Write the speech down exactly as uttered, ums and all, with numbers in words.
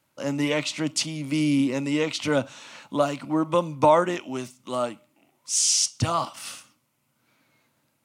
and the extra T V and the extra, like we're bombarded with like stuff.